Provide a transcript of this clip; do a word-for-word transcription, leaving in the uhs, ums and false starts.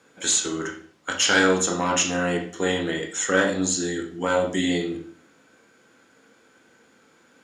episode, a child's imaginary playmate threatens the well-being